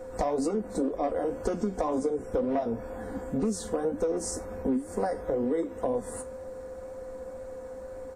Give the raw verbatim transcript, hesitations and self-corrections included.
thousand to around thirty thousand per month. These rentals reflect a rate of